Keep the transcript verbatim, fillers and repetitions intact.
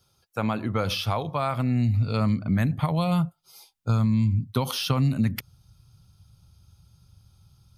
sag mal, überschaubaren ähm, Manpower ähm, doch schon eine